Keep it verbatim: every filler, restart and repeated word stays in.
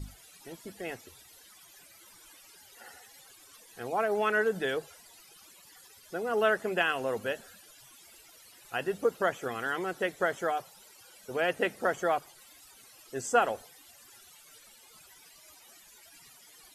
Fancy, fancy. And what I want her to do is I'm going to let her come down a little bit. I did put pressure on her. I'm going to take pressure off. The way I take pressure off is subtle.